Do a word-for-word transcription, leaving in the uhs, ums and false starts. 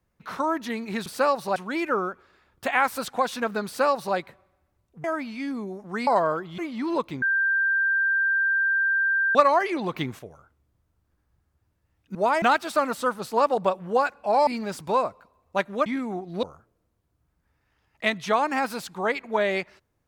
encouraging himself, like reader, to ask this question of themselves, like, where are you, re- are you, what are you looking for? What are you looking for? Why, not just on a surface level, but what are you in this book? Like, what do you look for? And John has this great way